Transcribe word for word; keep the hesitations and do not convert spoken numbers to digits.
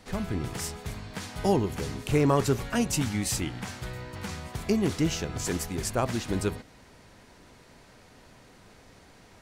companies. All of them came out of I T U C. In addition, since the establishment of